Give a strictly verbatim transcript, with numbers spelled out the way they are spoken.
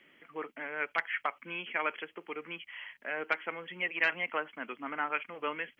tak špatných, ale přesto podobných, tak samozřejmě výrazně klesne. To znamená, začnou velmi